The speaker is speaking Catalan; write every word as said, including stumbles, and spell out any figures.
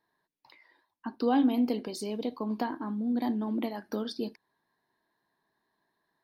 Actualment el pessebre compta amb un gran nombre d'actors i actrius.